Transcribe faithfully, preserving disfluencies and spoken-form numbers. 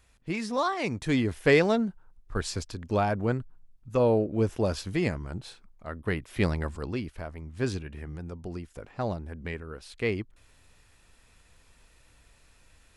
"He's lying to you, Phelan," persisted Gladwin, though with less vehemence, a great feeling of relief having visited him in the belief that Helen had made her escape.